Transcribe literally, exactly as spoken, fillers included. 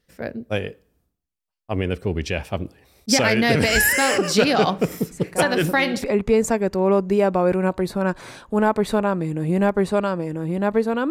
different. Like, I mean, they've called me Jeff, haven't they? Yeah, so, I know, but it's spelled Geoff. It's like the French. Él piensa que todos los días va a haber una persona, una persona menos y una persona menos y una persona